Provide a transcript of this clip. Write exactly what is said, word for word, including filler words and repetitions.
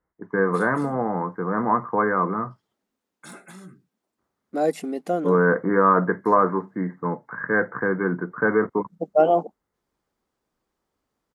C'était vraiment, c'est vraiment incroyable, hein. Bah, tu m'étonnes. Hein. Ouais, il y a des plages aussi, qui sont très très belles, de très belles plages. Oh, bah non.